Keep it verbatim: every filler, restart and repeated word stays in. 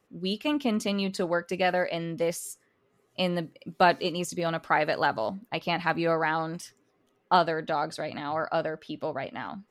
we can continue to work together in this, in the, but it needs to be on a private level. I can't have you around other dogs right now or other people right now.